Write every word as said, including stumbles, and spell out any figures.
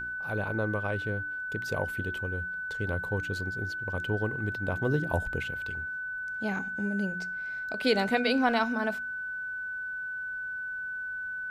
alle anderen Bereiche gibt es ja auch viele tolle Trainer, Coaches und Inspiratoren und mit denen darf man sich auch beschäftigen. Ja, unbedingt. Okay, dann können wir irgendwann ja auch mal eine